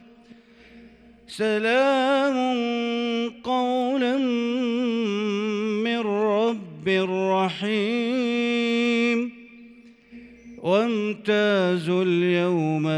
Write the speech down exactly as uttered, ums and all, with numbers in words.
سلام قولا من رب رحيم وامتازوا اليوم